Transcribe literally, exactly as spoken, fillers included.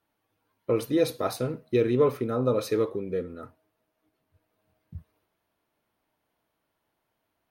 Els dies passen i arriba el final de la seva condemna.